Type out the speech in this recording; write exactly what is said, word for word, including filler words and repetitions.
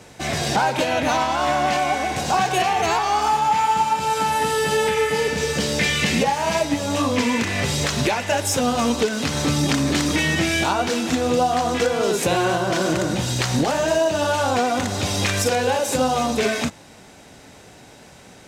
I can't hide, I can't hide. Yeah, you got that something I think you'll understand when I say that something.